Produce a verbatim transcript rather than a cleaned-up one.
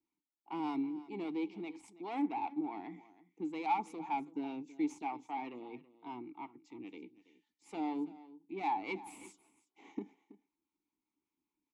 um, you know, they can explore that more because they also have the Freestyle Friday um, opportunity. So yeah, it's